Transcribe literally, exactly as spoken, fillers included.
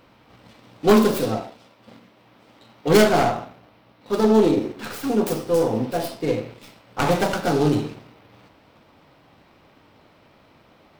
もう一つは、親が子供にたくさんのことを満たしてあげたかったのに、